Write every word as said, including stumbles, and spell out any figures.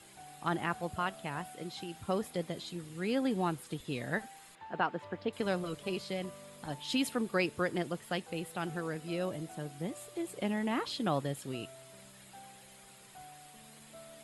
on Apple Podcasts, and she posted that she really wants to hear about this particular location. Uh, she's from Great Britain, it looks like, based on her review. And so this is international this week.